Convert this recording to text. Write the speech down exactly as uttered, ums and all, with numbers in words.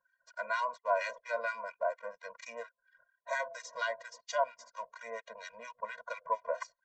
announced by S P L M and by President Kiir have the slightest chance of creating a new political progress